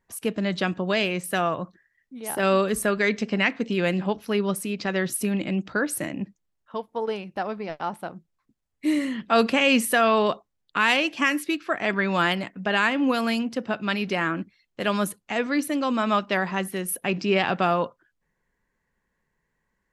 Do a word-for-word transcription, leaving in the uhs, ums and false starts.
skip and a jump away. So, yeah. so it's so great to connect with you, and hopefully we'll see each other soon in person. Hopefully that would be awesome. Okay. So I can't speak for everyone, but I'm willing to put money down that almost every single mom out there has this idea about